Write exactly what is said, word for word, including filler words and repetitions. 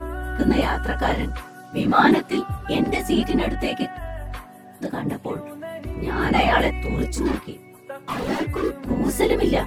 യാത്രക്കാരൻ വിമാനത്തിൽ എന്റെ സീറ്റിനടുത്തേക്ക് കണ്ടപ്പോൾ ഞാൻ അയാളെ തുറച്ചു നോക്കി. അയാൾക്കൊരു കൂസലുമില്ല.